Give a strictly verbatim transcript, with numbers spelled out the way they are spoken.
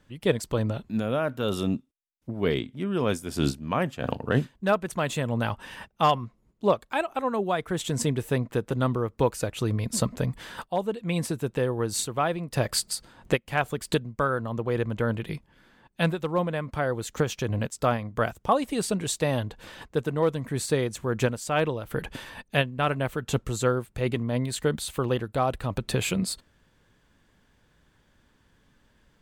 You can't explain that. No, that doesn't. Wait, you realize this is my channel, right? Nope, it's my channel now. Um, look, I don't, I don't know why Christians seem to think that the number of books actually means something. All that it means is that there was surviving texts that Catholics didn't burn on the way to modernity, and that the Roman Empire was Christian in its dying breath. Polytheists understand that the Northern Crusades were a genocidal effort, and not an effort to preserve pagan manuscripts for later God competitions.